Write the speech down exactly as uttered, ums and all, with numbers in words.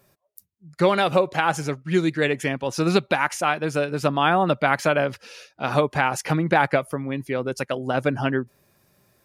going up Hope Pass is a really great example. So there's a backside, there's a, there's a mile on the backside of uh, Hope Pass coming back up from Winfield. It's like eleven hundred